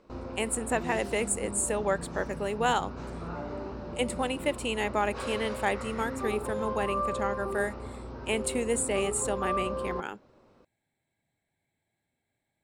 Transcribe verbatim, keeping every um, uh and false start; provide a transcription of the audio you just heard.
and since I've had it fixed, it still works perfectly well. In twenty fifteen, I bought a Canon five D Mark three from a wedding photographer, and to this day, it's still my main camera.